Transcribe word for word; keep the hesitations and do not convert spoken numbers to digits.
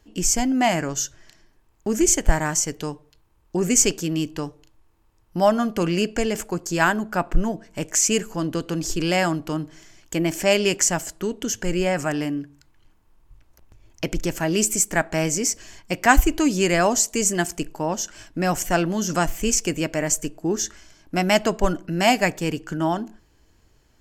εις εν μέρος, ουδή σε ταράσετο, ουδή σε κινήτο. Μόνον το λίπε λευκοκιάνου καπνού εξήρχοντο των χιλέοντων και νεφέλη εξ αυτού τους περιέβαλεν. Επικεφαλής της τραπέζης εκάθιτο γυρεός της ναυτικός με οφθαλμούς βαθύς και διαπεραστικούς, με μέτωπον μέγα και ρικνών,